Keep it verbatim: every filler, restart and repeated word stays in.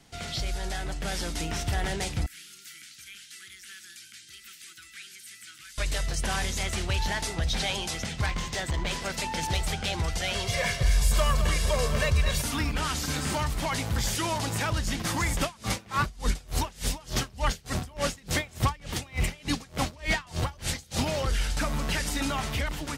Shaving down the puzzle piece, trying to make it. Break up the starters as you wait, not too much changes. Practice doesn't make perfect, just makes the game more dangerous. Yeah. Start repo, negative sleep, nauseous, barf party for sure, intelligent creep. Awkward, flush, flush, rush for doors, advanced fire plan, handy with the way out, routes explored. Cover catching off, careful with